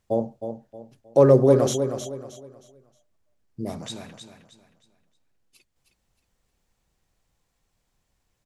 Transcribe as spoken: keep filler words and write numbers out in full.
o, o, o los buenos. Vamos a ver.